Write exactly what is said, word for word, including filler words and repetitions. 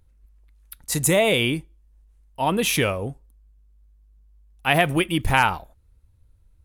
Today on the show, I have Whitney Powell.